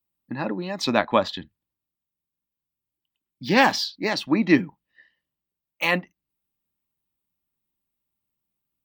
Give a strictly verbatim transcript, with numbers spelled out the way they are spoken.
And how do we answer that question? Yes, yes, we do. And